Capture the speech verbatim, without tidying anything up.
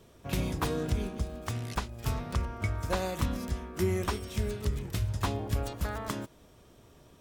Can't believe that it's really true.